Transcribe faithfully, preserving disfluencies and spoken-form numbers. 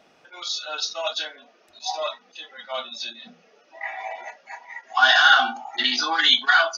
Uh, start Jamie, start keeping guidance in you. I am. He's already routed.